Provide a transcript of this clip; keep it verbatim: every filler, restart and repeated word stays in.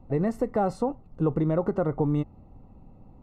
En este caso, lo primero que te recomiendo